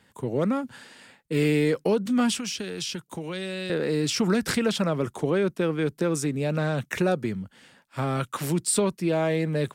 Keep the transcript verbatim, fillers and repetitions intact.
קורונה. עוד משהו ש, שקורה, שוב, לא התחיל השנה, אבל קורה יותר ויותר, זה עניין הקלאבים. הקבוצות יין,